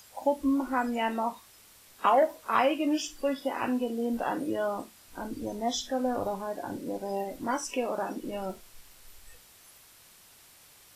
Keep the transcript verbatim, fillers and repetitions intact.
Gruppen haben ja noch auch eigene Sprüche angelehnt an ihr, an ihr Näschkerle oder halt an ihre Maske oder an ihr